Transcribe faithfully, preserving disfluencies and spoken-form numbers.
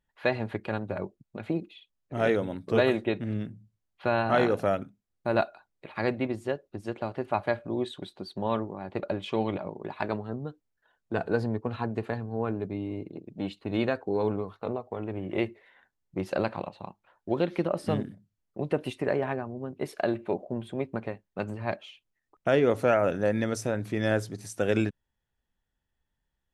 فاهم في الكلام ده قوي، مفيش ايوه يعني منطقي. قليل جدا. امم ف... ايوه فعلا. فلا الحاجات دي بالذات بالذات لو هتدفع فيها فلوس واستثمار وهتبقى لشغل او لحاجه مهمه، لا لازم يكون حد فاهم هو اللي بي... بيشتري لك وهو اللي بيختار لك، هو اللي بي... ايه بيسألك على الاسعار. وغير كده اصلا امم وانت بتشتري اي حاجه عموما اسأل في خمسمائة مكان ما تزهقش. ايوه فعلا، لان مثلا في ناس بتستغل